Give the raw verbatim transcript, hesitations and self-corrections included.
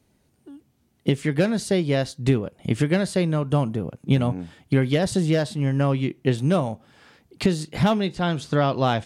if you're going to say yes, do it. If you're going to say no, don't do it. You know, mm-hmm. your yes is yes and your no is no. Because how many times throughout life